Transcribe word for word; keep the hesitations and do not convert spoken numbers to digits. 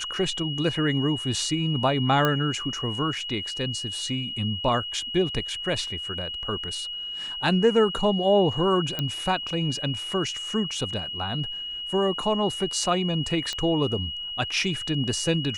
crystal glittering roof is seen by mariners who traverse the extensive sea in barks built expressly for that purpose, and thither come all herds and fatlings and first fruits of that land, for O'Connell Fitzsimon takes toll of them, a chieftain descended